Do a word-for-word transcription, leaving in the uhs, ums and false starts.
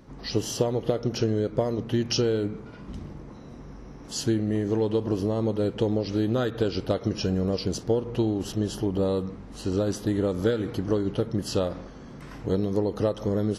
Što se samog takmičenja u Japanu tiče, svi mi vrlo dobro znamo da je to možda i najteže takmičenje u našem sportu, u smislu da se zaista igra veliki broj utakmica u jednom vrlo kratkom vremenskom